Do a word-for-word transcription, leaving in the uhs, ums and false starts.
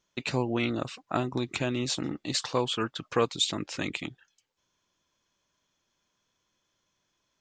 The Catholic wing of Anglicanism is closer to Protestant thinking.